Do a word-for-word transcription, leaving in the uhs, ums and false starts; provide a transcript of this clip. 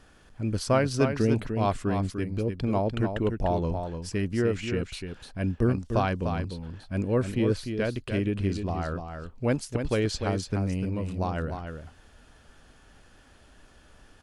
And besides, and besides the drink, the drink offerings, they built, they built an altar, altar to Apollo, Apollo Savior of ships, ships, and burnt thigh bones. And Orpheus, and Orpheus dedicated, dedicated his lyre, lyre whence the whence place, the place has the name, the name of Lyra. Lyra.